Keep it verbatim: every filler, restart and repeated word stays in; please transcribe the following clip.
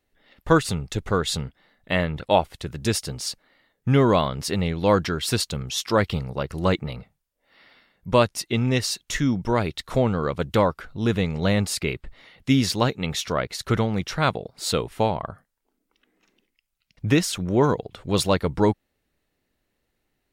Person to person, and off to the distance, neurons in a larger system striking like lightning. But in this too bright corner of a dark, living landscape, these lightning strikes could only travel so far. This world was like a broken